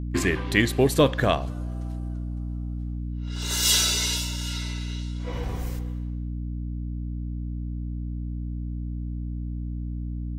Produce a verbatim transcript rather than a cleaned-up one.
Visit T sports dot com.